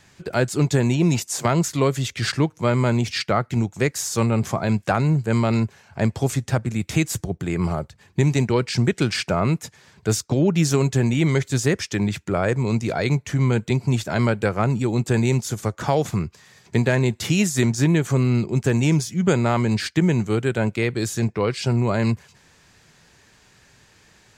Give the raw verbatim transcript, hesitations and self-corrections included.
als Unternehmen nicht zwangsläufig geschluckt, weil man nicht stark genug wächst, sondern vor allem dann, wenn man ein Profitabilitätsproblem hat. Nimm den deutschen Mittelstand. Das Gros dieser Unternehmen möchte selbstständig bleiben und die Eigentümer denken nicht einmal daran, ihr Unternehmen zu verkaufen. Wenn deine These im Sinne von Unternehmensübernahmen stimmen würde, dann gäbe es in Deutschland nur ein